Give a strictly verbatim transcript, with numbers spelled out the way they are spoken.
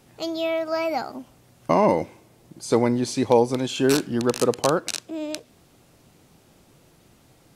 And you're little. Oh, so when you see holes in his shirt, you rip it apart? Mm.